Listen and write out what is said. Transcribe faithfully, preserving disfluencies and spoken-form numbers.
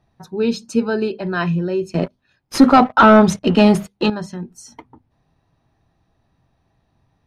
which Tivoli annihilated, took up arms against Innocent.